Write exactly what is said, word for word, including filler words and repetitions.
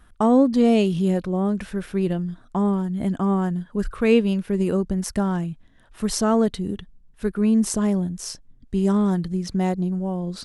All day he had longed for freedom, on and on, with craving for the open sky, for solitude, for green silence, beyond these maddening walls.